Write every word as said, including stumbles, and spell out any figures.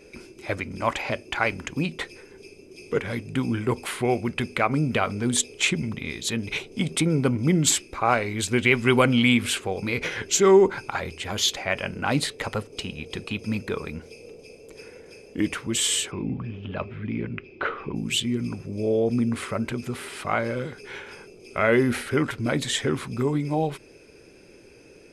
having not had time to eat. But I do look forward to coming down those chimneys and eating the mince pies that everyone leaves for me, so I just had a nice cup of tea to keep me going. It was so lovely and cosy and warm in front of the fire. I felt myself going off